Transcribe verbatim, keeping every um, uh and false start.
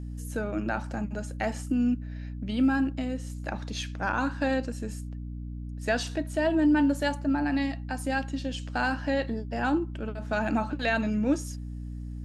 So, und auch dann das Essen, wie man isst, auch die Sprache, das ist sehr speziell, wenn man das erste Mal eine asiatische Sprache lernt oder vor allem auch lernen muss.